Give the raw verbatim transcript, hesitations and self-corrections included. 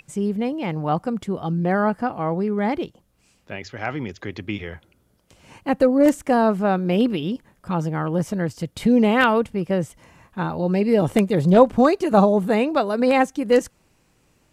this evening, and welcome to America Are We Ready? Thanks for having me. It's great to be here. At the risk of uh, maybe causing our listeners to tune out because, uh, well, maybe they'll think there's no point to the whole thing, but let me ask you this.